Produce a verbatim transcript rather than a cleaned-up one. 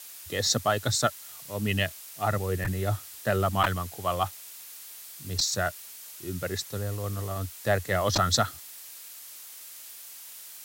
oikeassa paikassa omine arvoinen ja tällä maailmankuvalla, missä ympäristöllä ja luonnolla on tärkeä osansa.